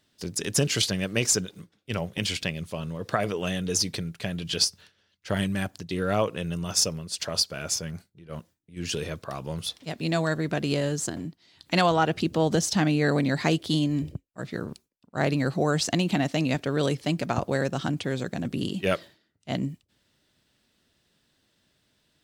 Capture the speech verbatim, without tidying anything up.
it's, it's interesting. It makes it, you know, interesting and fun. Where private land is, you can kind of just try and map the deer out. And unless someone's trespassing, you don't usually have problems. Yep. You know where everybody is. And I know a lot of people this time of year, when you're hiking or if you're riding your horse, any kind of thing, you have to really think about where the hunters are going to be. Yep. And